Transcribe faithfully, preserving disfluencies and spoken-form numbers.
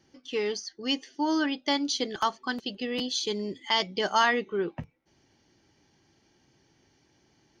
occurs with full retention of configuration at the R group.